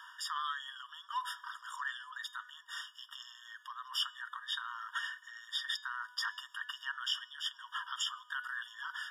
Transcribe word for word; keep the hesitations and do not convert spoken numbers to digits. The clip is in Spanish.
el sábado y el domingo, a lo mejor el lunes también, y que podamos soñar con esa eh, sexta chaqueta que ya no es sueño sino absoluta realidad.